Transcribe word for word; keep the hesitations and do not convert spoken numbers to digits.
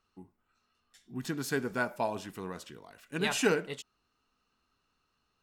we tend to say that that follows you for the rest of your life. And yeah, it should. It sh-